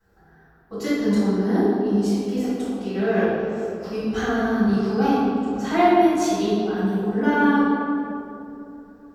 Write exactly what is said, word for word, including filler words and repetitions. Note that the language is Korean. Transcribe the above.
어쨌든 저는 이 식기세척기를 구입한 이후에 좀 삶의 질이 많이 올라